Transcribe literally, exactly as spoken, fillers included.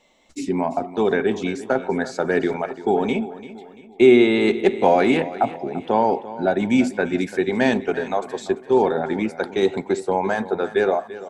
attore e regista come Saverio Marconi, e, e poi appunto la rivista di riferimento del nostro settore, la rivista che in questo momento davvero